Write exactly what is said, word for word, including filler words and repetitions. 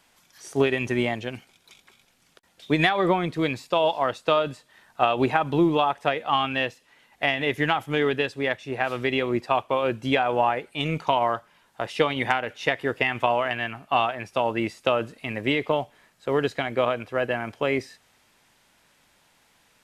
slid into the engine. We, now we're going to install our studs. Uh, we have blue Loctite on this, and if you're not familiar with this, we actually have a video we talk about a D I Y in car uh, showing you how to check your cam follower and then uh, install these studs in the vehicle. So we're just going to go ahead and thread them in place.